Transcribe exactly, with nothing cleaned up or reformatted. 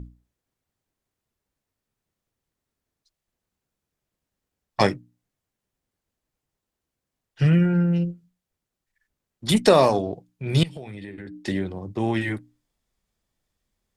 はい。うーん。ギターをにほん入れるっていうのはどういう